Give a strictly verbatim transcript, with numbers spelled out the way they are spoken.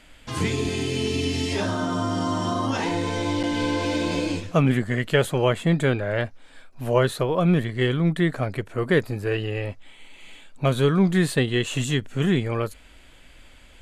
아메리카의 계속 워싱턴에 Voice of America 룽디 관계 벽에 든자에 맞아 룽디 세계 시시 불이 용라